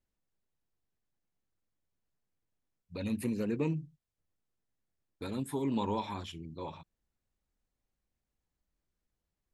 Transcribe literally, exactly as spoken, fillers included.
بنام فين غالبا؟ بنام فوق المروحة عشان الجو حر.